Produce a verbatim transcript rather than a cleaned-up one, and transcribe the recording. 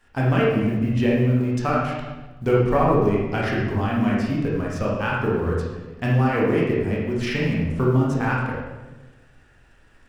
I might even be genuinely touched, though probably I should grind my teeth at myself afterwards and lie awake at night with shame for months after.